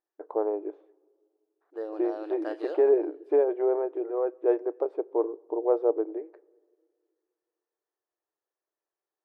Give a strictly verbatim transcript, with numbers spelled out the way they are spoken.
con ellos. De una, sí, de una, sí, ¿te ayudo? Si quiere, sí, ayúdeme, yo le voy, ahí le pasé por, por WhatsApp el link.